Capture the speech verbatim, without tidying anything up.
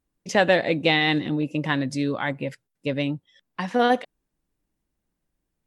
each other again and we can kind of do our gift giving. I feel like